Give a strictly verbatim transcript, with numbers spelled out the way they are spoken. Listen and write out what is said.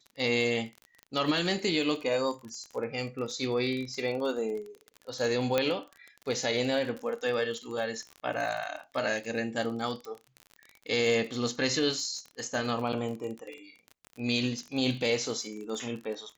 Eh, Normalmente yo lo que hago, pues, por ejemplo, si voy, si vengo de, o sea, de un vuelo, pues ahí en el aeropuerto hay varios lugares para, para que rentar un auto. Eh, pues los precios están normalmente entre mil, mil pesos y dos mil pesos